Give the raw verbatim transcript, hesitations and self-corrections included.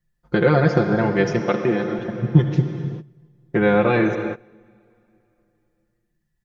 Pero con eso tenemos que cien partidos, ¿no? Que de verdad es.